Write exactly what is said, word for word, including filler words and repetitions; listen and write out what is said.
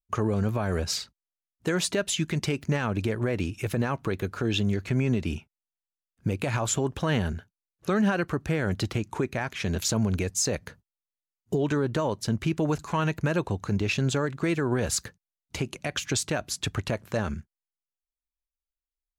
coronavirus. There are steps you can take now to get ready if an outbreak occurs in your community. Make a household plan. Learn how to prepare and to take quick action if someone gets sick. Older adults and people with chronic medical conditions are at greater risk. Take extra steps to protect them.